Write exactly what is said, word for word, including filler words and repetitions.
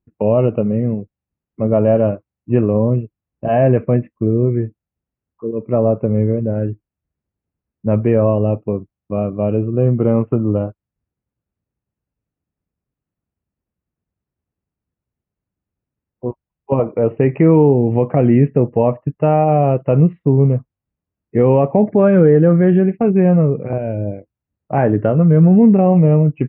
fora também, um- uma galera de longe. É, Elefante Clube, colou pra lá também, verdade. Na B O lá, pô, va- várias lembranças de lá. Pô, pô, eu sei que o vocalista, o Poft, tá, tá no sul, né? Eu acompanho ele, eu vejo ele fazendo. é, Ah, ele tá no mesmo mundão mesmo, tipo.